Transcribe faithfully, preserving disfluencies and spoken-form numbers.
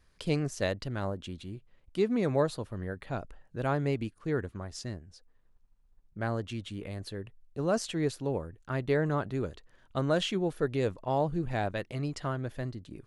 King said to Malagigi, "Give me a morsel from your cup, that I may be cleared of my sins." Malagigi answered, "Illustrious lord, I dare not do it, unless you will forgive all who have at any time offended you."